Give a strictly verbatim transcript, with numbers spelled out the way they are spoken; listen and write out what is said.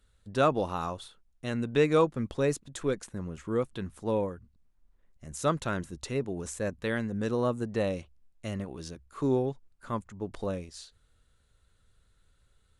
double house, and the big open place betwixt them was roofed and floored. And sometimes the table was set there in the middle of the day, and it was a cool, comfortable place.